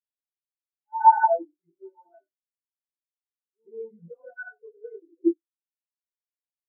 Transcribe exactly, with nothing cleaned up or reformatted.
has eternal life. And you don't have to wait